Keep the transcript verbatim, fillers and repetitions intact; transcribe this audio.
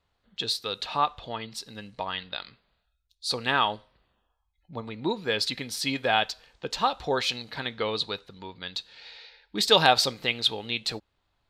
just the top points and then bind them. So now, when we move this, you can see that the top portion kind of goes with the movement. We still have some things we'll need to